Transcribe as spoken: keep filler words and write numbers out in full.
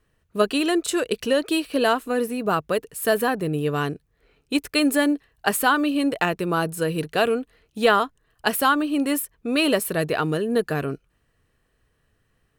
وکیلَن چھُ اخلٲقی خلاف ورزی باپتھ سزا دِنہٕ یِوان، یِتھ کٔنۍ زَن اسامہِ ہُنٛد اعتماد ظٲہر کرُن یا اسامہِ ہٕنٛدِس میلَس رَدِعمل نہٕ کرُن۔